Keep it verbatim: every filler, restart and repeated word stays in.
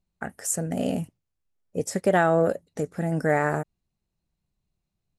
box and they they took it out, they put in grass.